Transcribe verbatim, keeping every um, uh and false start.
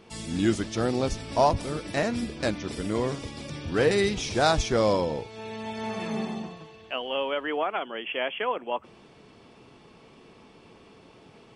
Music journalist, author, and entrepreneur, Ray Shasho. Hello, everyone. I'm Ray Shasho, and welcome